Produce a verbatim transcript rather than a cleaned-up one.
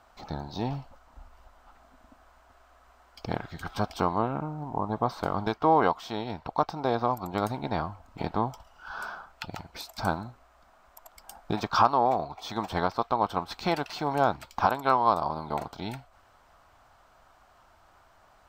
이렇게 되는지. 네, 이렇게 교차점을 한번 해봤어요. 근데 또 역시 똑같은 데에서 문제가 생기네요. 얘도 네, 비슷한. 근데 이제 간혹 지금 제가 썼던 것처럼 스케일을 키우면 다른 결과가 나오는 경우들이